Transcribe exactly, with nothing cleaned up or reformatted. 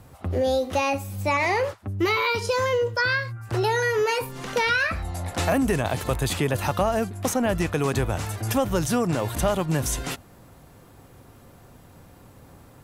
ميقسم مع شنطة لومسكة. عندنا أكبر تشكيلة حقائب وصناديق الوجبات. تفضل زورنا واختار بنفسك.